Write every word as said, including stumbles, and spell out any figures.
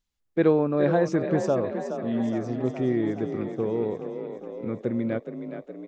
pero no deja de ser pesado. Y eso es lo que de pronto no termina.